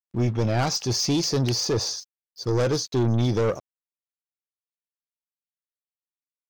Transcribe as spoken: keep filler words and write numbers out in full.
We've been asked to cease and desist, so let us do neither